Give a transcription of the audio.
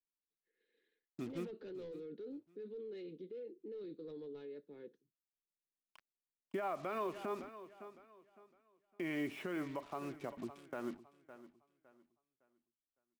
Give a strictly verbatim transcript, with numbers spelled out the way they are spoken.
Hı hı. Ne bakanı olurdun ve bununla ilgili ne uygulamalar yapardın? Ya ben olsam, ya ben olsam e, şöyle bir bakanlık yapmak isterim.